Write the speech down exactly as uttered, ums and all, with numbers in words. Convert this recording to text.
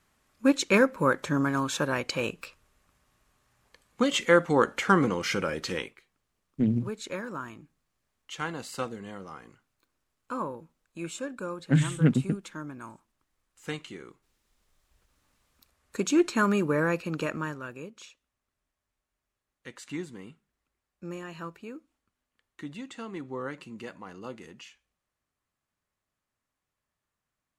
Which airport terminal should I take? Which airport terminal should I take? Mm-hmm. Which airline? China Southern Airline. Oh, you should go to number two terminal. Thank you. Could you tell me where I can get my luggage? Excuse me? May I help you? Could you tell me where I can get my luggage?